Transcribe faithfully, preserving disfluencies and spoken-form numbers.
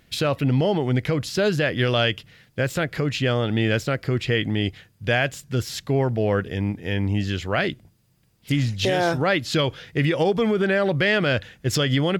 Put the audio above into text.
yourself in the moment when the coach says that, you're like, that's not coach yelling at me. That's not coach hating me. That's the scoreboard, and, and he's just right. He's just yeah. right. So if you open with an Alabama, it's like you want to